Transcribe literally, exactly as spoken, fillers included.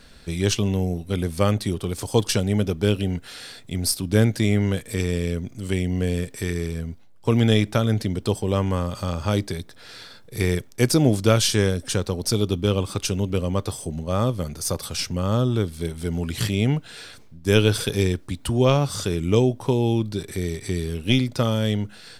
יש לנו רלוונטיות, או לפחות כשאני מדבר עם, עם סטודנטים אה, ועם אה, כל מיני טלנטים בתוך עולם ההייטק, אה, עצם העובדה שכשאתה רוצה לדבר על חדשנות ברמת החומרה והנדסת חשמל ו- ומוליכים, דרך אה, פיתוח, אה, low code, אה, אה, real time,